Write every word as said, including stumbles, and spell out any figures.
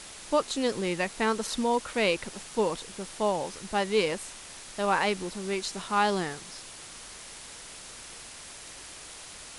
Fortunately, they found a small creek at the foot of the falls, and by this they were able to reach the highlands.